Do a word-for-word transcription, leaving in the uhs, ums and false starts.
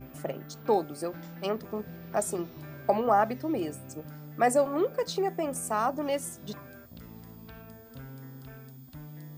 frente, todos. Eu tento, com, assim, como um hábito mesmo. Mas eu nunca tinha pensado nesse... De